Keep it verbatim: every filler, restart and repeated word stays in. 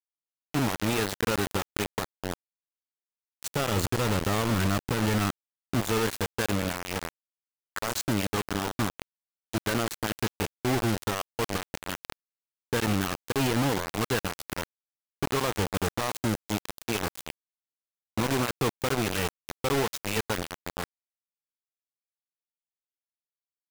Ima dvije zgrade za prihvatno. Stara zgrada davno je napravljena, zove se terminal jedan. Kasnije je dobila obnovu i danas najčešće služi za odlazak. Terminal tri je nova, moderna zgrada. Tu dolaze vodopasnici i cijelosti. Mnogima je to prvi let, prvo slijedanje.